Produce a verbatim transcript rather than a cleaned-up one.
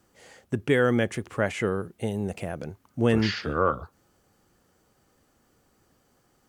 the barometric pressure in the cabin. When, For sure.